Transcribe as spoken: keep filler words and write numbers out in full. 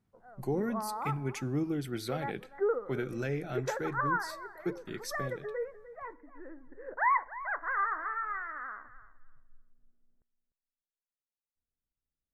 Gourds in which rulers resided, or that lay on trade routes, quickly expanded.